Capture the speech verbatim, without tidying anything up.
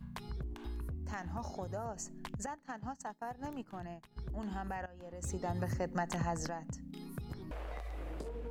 تنها خداست. زن تنها سفر نمی کنه، اون هم برای رسیدن به خدمت حضرت.